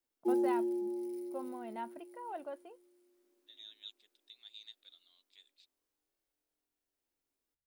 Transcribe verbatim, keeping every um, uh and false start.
O sea, ¿como en África o algo así? En el que tú te imagines, pero no que